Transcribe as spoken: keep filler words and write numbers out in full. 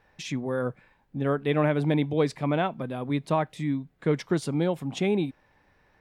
issue where they don't have as many boys coming out. But uh, we had talked to Coach Chris Emil from Cheney.